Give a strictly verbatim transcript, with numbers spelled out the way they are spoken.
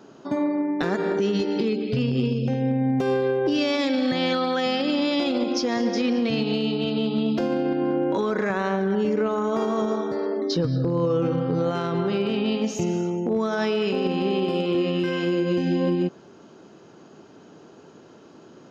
ati iki yen eling janjine ora ngira jebul lamis wae.